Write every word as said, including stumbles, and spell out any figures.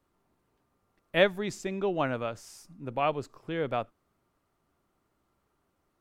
Every single one of us, the Bible is clear about